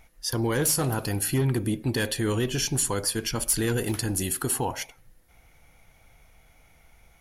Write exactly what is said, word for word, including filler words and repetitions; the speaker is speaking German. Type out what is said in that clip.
Samuelson hat in vielen Gebieten der theoretischen Volkswirtschaftslehre intensiv geforscht.